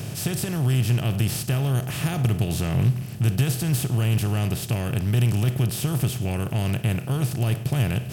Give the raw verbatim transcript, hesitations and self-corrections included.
sits in a region of the stellar habitable zone, the distance range around the star admitting liquid surface water on an Earth-like planet,